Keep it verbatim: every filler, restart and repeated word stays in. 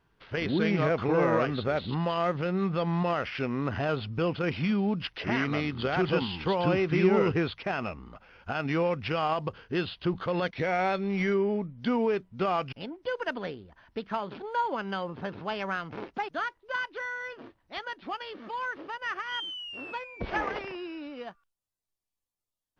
Facing we have learned that Marvin the Martian has built a huge cannon. He needs to destroy to fuel his cannon, and your job is to collect... Can you do it, Dodger? Indubitably, because no one knows his way around space. Duck Dodgers in the twenty-fourth and a half century!